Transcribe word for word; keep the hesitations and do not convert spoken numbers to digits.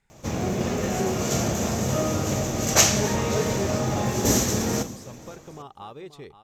સંપર્કમાં આવે છે